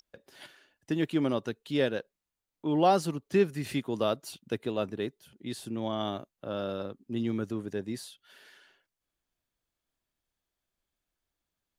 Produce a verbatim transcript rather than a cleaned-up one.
Tenho aqui uma nota que era: o Lázaro teve dificuldades daquele lado direito, isso não há uh, nenhuma dúvida disso.